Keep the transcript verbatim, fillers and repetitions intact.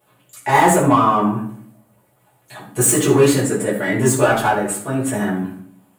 As a mom, the situations are different. And this is what I try to explain to him.